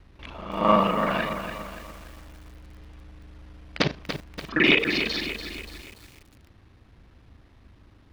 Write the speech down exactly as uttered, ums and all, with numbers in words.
All right. Please.